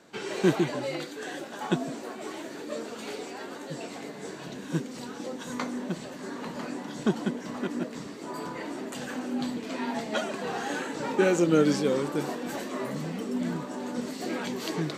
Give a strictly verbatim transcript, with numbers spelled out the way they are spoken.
Ya eso no eres yo, ¿viste?